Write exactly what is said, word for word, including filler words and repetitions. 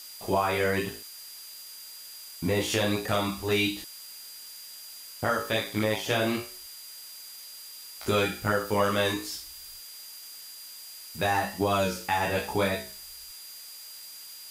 acquired. Mission complete. Perfect mission. Good performance. That was adequate.